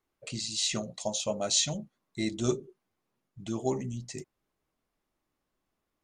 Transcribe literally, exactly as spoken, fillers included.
acquisition-transformation et de de rôle unité.